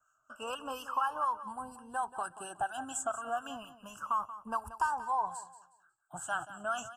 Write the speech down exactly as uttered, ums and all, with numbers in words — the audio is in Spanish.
que él me dijo algo muy loco, que también me hizo ruido a mí. Me dijo, me gustás vos. O sea, no es